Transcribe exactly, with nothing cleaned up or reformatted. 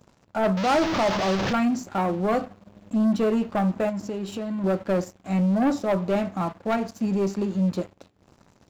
A bulk of our clients are work injury compensation workers, and most of them are quite seriously injured.